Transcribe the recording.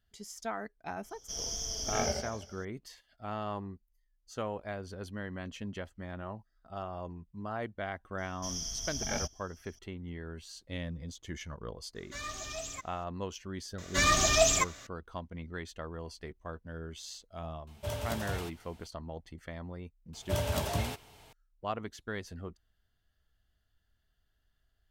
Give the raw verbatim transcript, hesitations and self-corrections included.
to start us. Let's. Uh, sounds great. Um, so as as Mary mentioned, Jeff Mano. Um, my background, spent the better part of fifteen years in institutional real estate. Uh, most recently, worked for a company, Greystar Real Estate Partners, um, primarily focused on multifamily and student housing. A lot of experience in hotel.